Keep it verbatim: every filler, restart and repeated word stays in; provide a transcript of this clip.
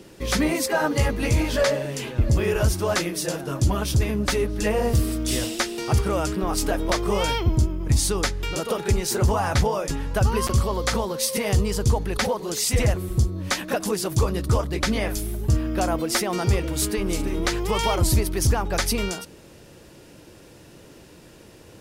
Жмись ко мне ближе, и мы растворимся в домашнем тепле. yeah. Открой окно, оставь покой. Рисуй, но только не срывай обои. Так близок холод голых стен, низок облик подлых стерв. Как вызов гонит гордый гнев. Корабль сел на мель пустыни. Твой парус вис пескам, как тина.